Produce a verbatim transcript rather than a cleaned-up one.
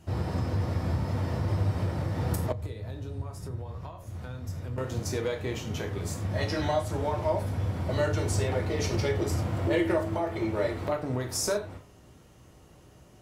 Okay, engine master one off and emergency evacuation checklist. Engine master one off, emergency evacuation checklist. Aircraft parking brake. Parking brake set.